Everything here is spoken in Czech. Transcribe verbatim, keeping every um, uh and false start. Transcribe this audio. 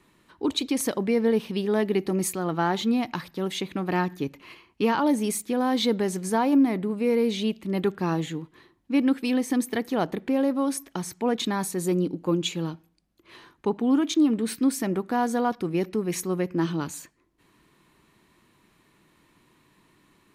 Určitě se objevily chvíle, kdy to myslel vážně a chtěl všechno vrátit. Já ale zjistila, že bez vzájemné důvěry žít nedokážu. V jednu chvíli jsem ztratila trpělivost a společná sezení ukončila. Po půlročním dusnu jsem dokázala tu větu vyslovit nahlas.